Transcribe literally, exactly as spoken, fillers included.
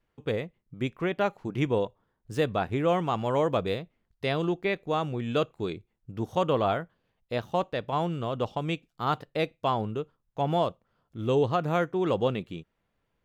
ৰূপে বিক্ৰেতাক সুধিব যে বাহিৰৰ মামৰৰ বাবে তেওঁলোকে কোৱা মূল্যতকৈ দুশ ডলাৰ (এশ ত্ৰেপন্ন দশমিক আঠ এক পাউণ্ড) কমত লৌহাধাৰটো ল'ব নেকি।